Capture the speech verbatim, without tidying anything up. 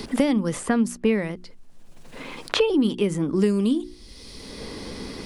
Then, with some spirit, "Jamie isn't loony."